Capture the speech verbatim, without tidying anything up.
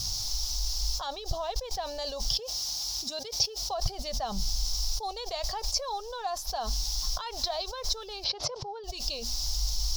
আমি ভয় পেতাম না লক্ষ্মী, যদি ঠিক পথে যেতাম। ফোনে দেখাচ্ছে অন্য রাস্তা, আর ড্রাইভার চলে এসেছে ভুল দিকে।